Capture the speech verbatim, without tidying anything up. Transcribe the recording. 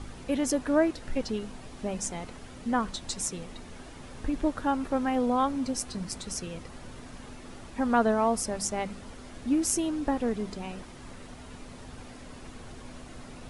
"It is a great pity," they said, "not to see it. People come from a long distance to see it." Her mother also said, "You seem better today."